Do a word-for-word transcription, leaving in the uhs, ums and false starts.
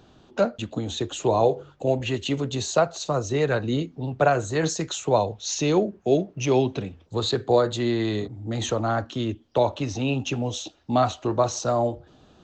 de cunho sexual com o objetivo de satisfazer ali um prazer sexual, seu ou de outrem. Você pode mencionar aqui toques íntimos, masturbação,